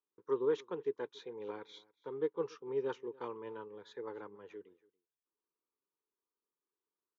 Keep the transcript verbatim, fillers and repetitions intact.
Produeix quantitats similars, també consumides localment en la seva gran majoria.